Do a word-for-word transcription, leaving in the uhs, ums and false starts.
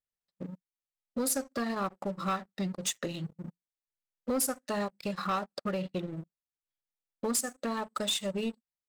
हो सकता है आपको हाथ में कुछ पेन हो हो सकता है आपके हाथ थोड़े हिल हो सकता है आपका शरीर